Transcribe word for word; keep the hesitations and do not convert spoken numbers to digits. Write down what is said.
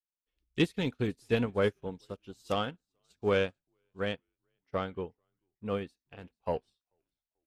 These can include standard waveforms such as sine, square, ramp, triangle, noise, and pulse.